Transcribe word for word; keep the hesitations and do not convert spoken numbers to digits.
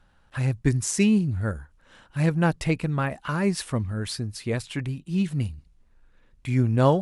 I have been seeing her. I have not taken my eyes from her since yesterday evening. Do you know